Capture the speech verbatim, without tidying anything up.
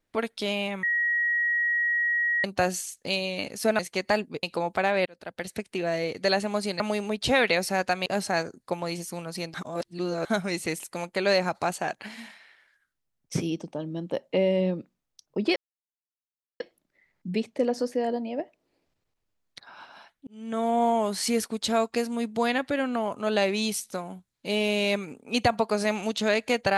porque cuentas eh, son es que tal vez como para ver otra perspectiva de, de las emociones muy muy chévere, o sea, también, o sea, como dices uno siendo ludo a veces como que lo deja pasar. Sí, totalmente. Eh, oye, ¿viste La Sociedad de la Nieve? No, sí he escuchado que es muy buena, pero no no la he visto. Em, y tampoco sé mucho de qué trata.